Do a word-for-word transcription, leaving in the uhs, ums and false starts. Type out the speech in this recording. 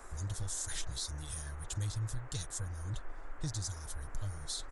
wonderful freshness in the air which made him forget for a moment his desire for repose.